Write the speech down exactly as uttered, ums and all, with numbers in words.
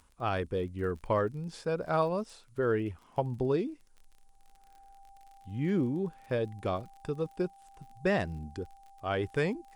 "I beg your pardon," said Alice, very humbly. "You had got to the fifth bend, I think?"